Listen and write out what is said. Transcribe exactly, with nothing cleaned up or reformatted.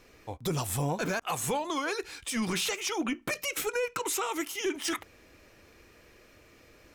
Oh. De l'avant? Eh ben, avant Noël, tu auras chaque jour une petite fenêtre comme ça avec une...